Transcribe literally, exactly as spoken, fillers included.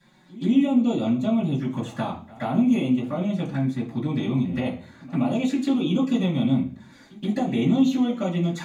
일 년 더 연장을 해줄 것이다 라는 게 이제 파이낸셜 타임스의 보도 내용인데, 만약에 실제로 이렇게 되면은 일단 내년 시월까지는